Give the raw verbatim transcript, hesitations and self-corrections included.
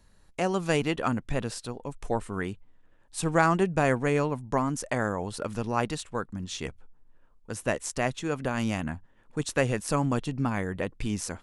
Elevated on a pedestal of porphyry, surrounded by a rail of bronze arrows of the lightest workmanship, was that statue of Diana which they had so much admired at Pisa.